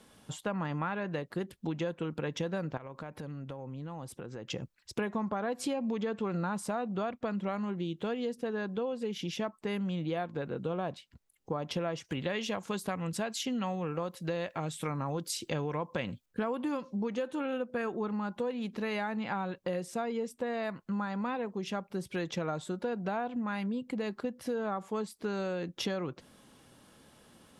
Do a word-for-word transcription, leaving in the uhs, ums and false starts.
la sută mai mare decât bugetul precedent alocat în două mii nouăsprezece. Spre comparație, bugetul NASA doar pentru anul viitor este de douăzeci și șapte miliarde de dolari. Cu același prilej a fost anunțat și noul lot de astronauți europeni. Claudiu, bugetul pe următorii trei ani al E S A este mai mare cu șaptesprezece la sută, dar mai mic decât a fost cerut.